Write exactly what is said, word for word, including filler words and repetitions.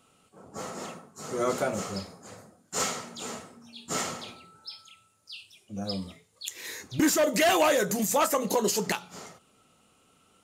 Kuweka no. Bishop Gay why you do fast some call so that